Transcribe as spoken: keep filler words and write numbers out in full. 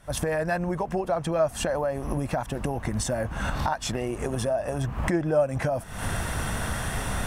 And then we got brought down to earth straight away the week after at Dorking, so actually it was a, it was a good learning curve.